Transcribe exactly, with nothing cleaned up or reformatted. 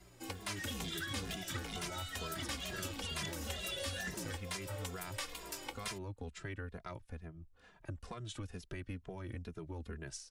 So he made a raft, got a local trader to outfit him, and plunged with his baby boy into the wilderness.